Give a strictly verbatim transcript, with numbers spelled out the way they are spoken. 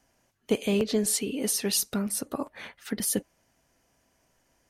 The agency is responsible for the